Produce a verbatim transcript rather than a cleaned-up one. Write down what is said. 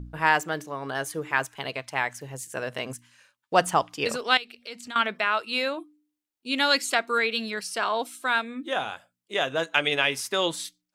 who has mental illness, who has panic attacks, who has these other things. What's helped you? Is it like it's not about you? You know, like separating yourself from... Yeah. Yeah. That, I mean, I still